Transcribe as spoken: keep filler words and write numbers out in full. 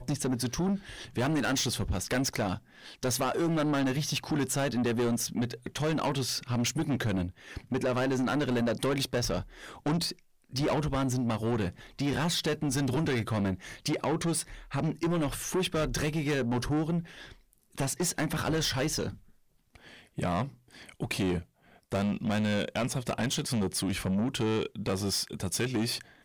nichts damit zu tun. Wir haben den Anschluss verpasst, ganz klar. Das war irgendwann mal eine richtig coole Zeit, in der wir uns mit tollen Autos haben schmücken können. Mittlerweile sind andere Länder deutlich besser. Und die Autobahnen sind marode. Die Raststätten sind runtergekommen. Die Autos haben immer noch furchtbar dreckige Motoren. Das ist einfach alles scheiße. Ja, okay. Dann meine ernsthafte Einschätzung dazu. Ich vermute, dass es tatsächlich